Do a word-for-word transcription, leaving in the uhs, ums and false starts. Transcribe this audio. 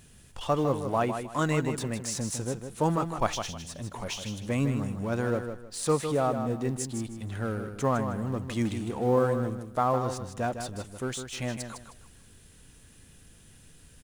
Puddle of life, unable to make sense of it, Foma questions and questions vainly whether of Sofia Medinsky in her drawing room of beauty or in the foulest depths of the first chance